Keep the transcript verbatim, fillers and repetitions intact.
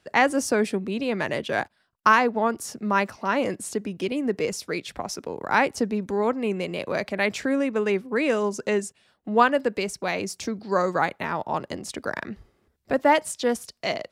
As a social media manager, I want my clients to be getting the best reach possible, right? To be broadening their network. And I truly believe Reels is one of the best ways to grow right now on Instagram. But that's just it.